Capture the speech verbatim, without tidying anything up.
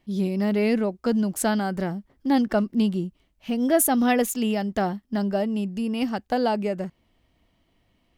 ಏನರೇ ರೊಕ್ಕದ್ ನುಕ್ಸಾನಾದ್ರ ನನ್ ಕಂಪ್ನಿಗಿ ಹೆಂಗ ಸಂಭಾಳಸ್ಲಿ ಅಂತ ನಂಗ ನಿದ್ದಿನೇ ಹತ್ತಲ್ಲಾಗ್ಯಾದ.